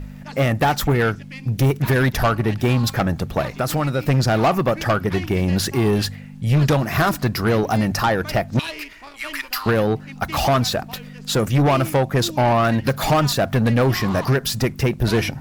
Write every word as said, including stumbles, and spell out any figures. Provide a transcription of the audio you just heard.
And that's where ga- very targeted games come into play. That's one of the things I love about targeted games is you don't have to drill an entire technique. You can drill a concept. So if you want to focus on the concept and the notion that grips dictate position,